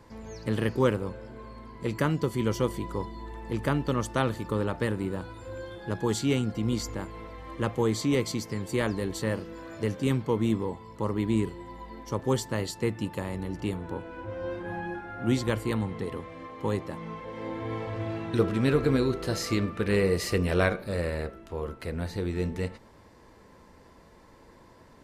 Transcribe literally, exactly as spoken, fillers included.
El recuerdo, el canto filosófico, el canto nostálgico de la pérdida, la poesía intimista, la poesía existencial del ser, del tiempo vivo, por vivir, su apuesta estética en el tiempo. Luis García Montero, poeta. Lo primero que me gusta siempre señalar, eh, porque no es evidente,